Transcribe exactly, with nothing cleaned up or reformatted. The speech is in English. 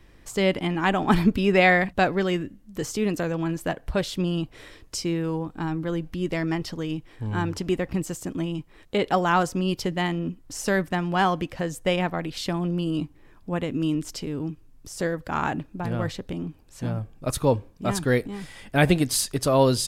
and I don't want to be there, but really the students are the ones that push me to um, really be there mentally, mm. um, to be there consistently. It allows me to then serve them well because they have already shown me what it means to serve God by yeah. worshiping. So yeah, that's cool. That's yeah, great. Yeah. And I think it's it's always